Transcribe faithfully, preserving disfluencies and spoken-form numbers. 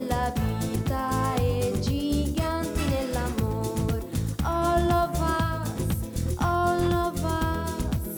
La vita è gigante nell'amor. All of us, all of us,